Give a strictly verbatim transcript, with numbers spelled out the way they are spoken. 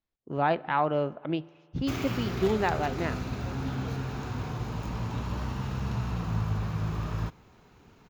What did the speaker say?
Right out of I mean, he could be doing that right now.